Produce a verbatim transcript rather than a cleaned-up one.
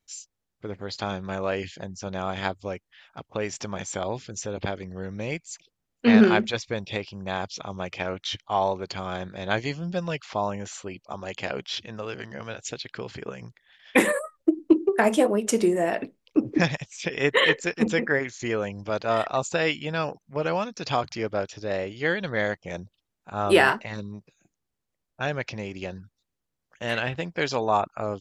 for the first time in my life, and so now I have like a place to myself instead of having roommates. And I've Hmm. just been taking naps on my couch all the time, and I've even been like falling asleep on my couch in the living room, and it's such a cool feeling. I can't wait to do that. It's it, it's a, it's a great feeling, but uh, I'll say, you know, what I wanted to talk to you about today. You're an American, um, Yeah. and I'm a Canadian. And I think there's a lot of